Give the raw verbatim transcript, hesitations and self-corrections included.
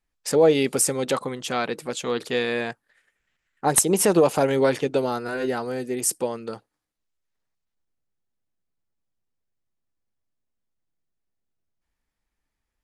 Se vuoi possiamo già cominciare, ti faccio qualche... Anzi, inizia tu a farmi qualche domanda, vediamo, io ti rispondo.